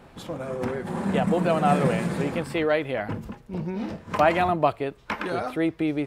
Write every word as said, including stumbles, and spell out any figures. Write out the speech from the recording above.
This one out of the way. Yeah, move that one out of the way. So you can see right here. Mm-hmm. Five gallon bucket yeah. with three P V